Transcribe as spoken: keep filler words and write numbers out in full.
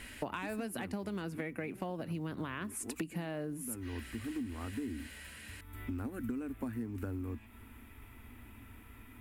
Well, I was. I told him I was very grateful that he went last because.